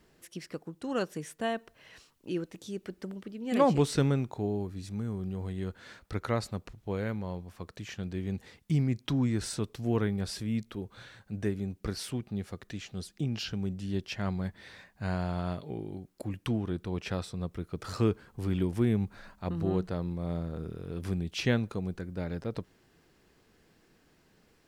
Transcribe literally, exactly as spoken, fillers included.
скіфська культура, цей степ і от такі тому подібні речі. Ну, або Семенко візьми, у нього є прекрасна поема, фактично, де він імітує сотворення світу, де він присутній фактично з іншими діячами е- культури того часу, наприклад, Х. Вильовим, або угу. там е- Винниченком і так далі. Та?